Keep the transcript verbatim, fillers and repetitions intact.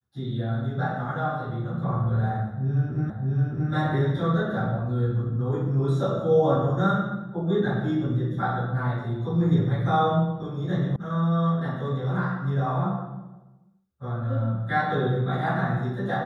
Thì à, như bạn nói đó, tại vì nó còn gọi là mang đến cho tất cả mọi người một nỗi nỗi sợ vô hồn luôn á. Không biết là khi mình điện thoại đợt này thì có nguy hiểm hay không, tôi nghĩ là như vậy. Nó làm tôi nhớ lại như đó. Còn uh, ca từ những bài hát này thì tất cả